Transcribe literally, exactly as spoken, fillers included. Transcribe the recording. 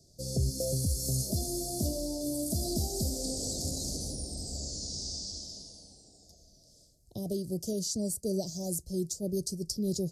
Abbey Vocational School has paid tribute to the teenager